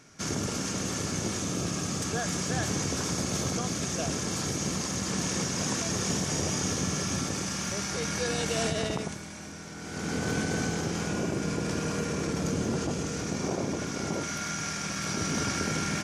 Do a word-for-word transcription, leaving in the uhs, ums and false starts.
Güzel, güzel. Çok güzel. Teşekkür ederim.